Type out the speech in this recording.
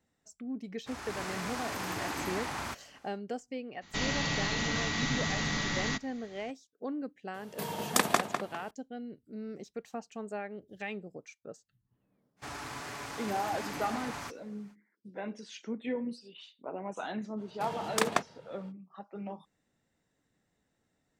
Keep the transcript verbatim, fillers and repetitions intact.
Hast du die Geschichte dann den HörerInnen erzählt. Ähm, deswegen erzähl doch gerne, wie du als Studentin recht ungeplant ins Geschäft als Beraterin, mh, ich würde fast schon sagen, reingerutscht bist. Ja, also damals ähm, während des Studiums, ich war damals einundzwanzig Jahre alt, ähm, hatte noch